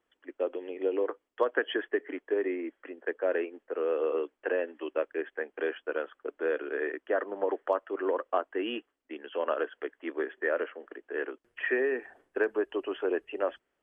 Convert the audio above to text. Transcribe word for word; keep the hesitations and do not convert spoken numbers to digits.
explica domniilor. Toate aceste criterii, printre care intră trendul, dacă este în creștere, în scădere, chiar numărul paturilor A T I din zona respectivă este iarăși un criteriu. Ce trebuie totuși să rețină